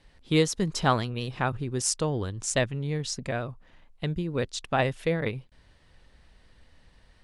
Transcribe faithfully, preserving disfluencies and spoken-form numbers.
He has been telling me how he was stolen seven years ago and bewitched by a fairy.